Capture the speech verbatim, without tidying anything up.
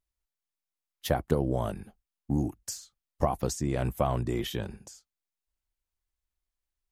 Chapter one. Roots, Prophecy and Foundations.